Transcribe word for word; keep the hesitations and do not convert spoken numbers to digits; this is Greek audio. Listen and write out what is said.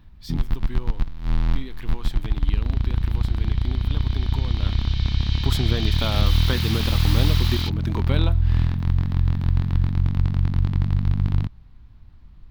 συνειδητοποιώ τι ακριβώς συμβαίνει γύρω μου, τι ακριβώς συμβαίνει. Βλέπω την εικόνα που συμβαίνει στα πέντε μέτρα από μένα, τον τύπο με την κοπέλα.